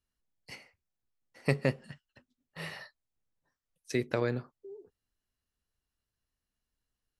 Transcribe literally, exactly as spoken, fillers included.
Sí, está bueno.